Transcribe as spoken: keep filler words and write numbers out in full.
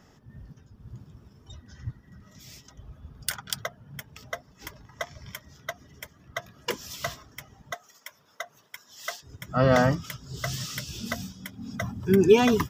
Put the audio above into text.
Ai ai. Ừ, yeah.